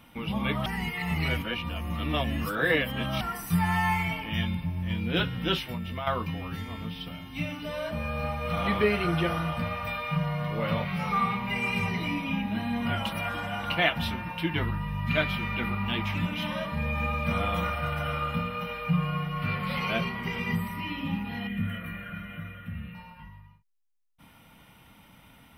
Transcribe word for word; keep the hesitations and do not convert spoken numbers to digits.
was mixed and not bread. And and this, this one's my recording on this side. Uh, you beat him, John. Well, cats of two different cats of different natures. Uh, that,